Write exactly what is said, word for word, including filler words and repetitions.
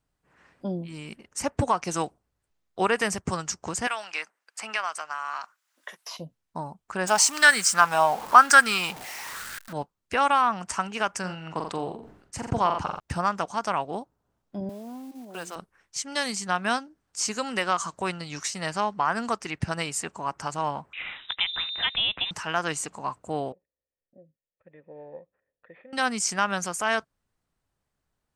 응, 이 세포가 계속 오래된 세포는 죽고 새로운 게 생겨나잖아. 그치. 어, 그래서 십 년이 지나면 완전히 뭐 뼈랑 장기 같은 것도 세포가 바- 변한다고 하더라고. 음, 그래서 십 년이 지나면 지금 내가 갖고 있는 육신에서 많은 것들이 변해 있을 것 같아서 달라져 있을 것 같고, 음, 그리고 그 십 년이 지나면서 쌓였던